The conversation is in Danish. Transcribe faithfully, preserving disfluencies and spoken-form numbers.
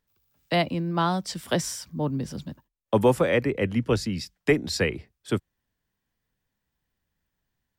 er en meget tilfreds Morten Messerschmidt. Og hvorfor er det, at lige præcis den sag, så